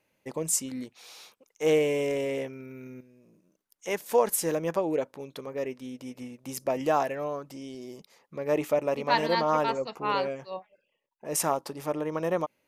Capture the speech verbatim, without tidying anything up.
dei consigli. E, e forse la mia paura è appunto magari di, di- di- di sbagliare, no? Di magari farla Di fare un rimanere altro male passo oppure... falso. Esatto, di farla rimanere male.